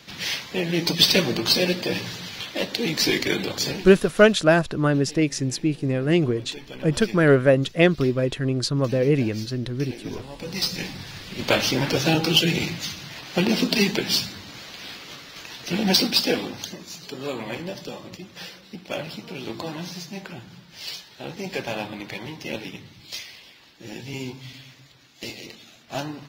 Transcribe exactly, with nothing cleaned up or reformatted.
But if the French laughed at my mistakes in speaking their language, I took my revenge amply by turning some of their idioms into ridicule. Δεν μέσα το πιστεύω. Το δόγμα είναι αυτό, ότι υπάρχει προσδοκόμαστε στις νεκρά. Αλλά δεν καταλάβανε κανεί τι έλεγε. Δηλαδή, ε, αν